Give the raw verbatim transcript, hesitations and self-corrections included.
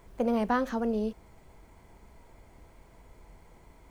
เป็นยังไงบ้างคะวันนี้